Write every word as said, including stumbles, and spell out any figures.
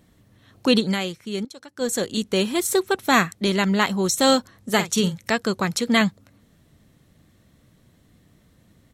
Quy định này khiến cho các cơ sở y tế hết sức vất vả để làm lại hồ sơ, giải trình các cơ quan chức năng.